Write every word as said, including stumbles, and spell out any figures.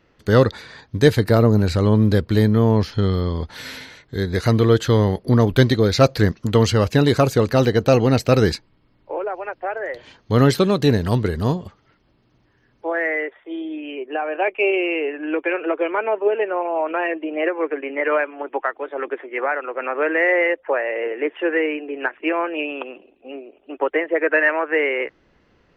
Peor, defecaron en el salón de plenos, eh, eh, dejándolo hecho un auténtico desastre. Don Sebastián Lijarcio, alcalde, ¿qué tal? Buenas tardes. Hola, buenas tardes. Bueno, esto no tiene nombre, ¿no? Pues sí, la verdad que lo que lo que más nos duele no, no es el dinero, porque el dinero es muy poca cosa lo que se llevaron. Lo que nos duele es pues el hecho de indignación y, y impotencia que tenemos de